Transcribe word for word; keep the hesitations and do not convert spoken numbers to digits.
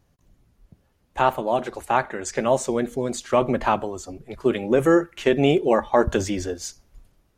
Pathological factors can also influence drug metabolism, including liver, kidney, or heart diseases.